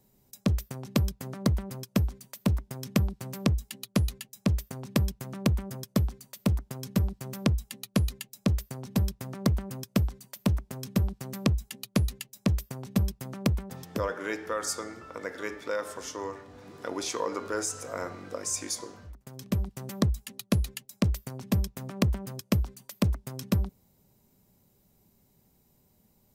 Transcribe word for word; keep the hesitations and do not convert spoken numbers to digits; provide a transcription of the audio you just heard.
You are a great person and a great player for sure. I wish you all the best and I see you soon.